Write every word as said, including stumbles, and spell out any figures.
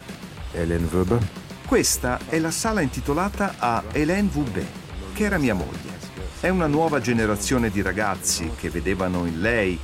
Hélène Weber? Questa è la sala intitolata a Hélène Weber, che era mia moglie. È una nuova generazione di ragazzi che vedevano in lei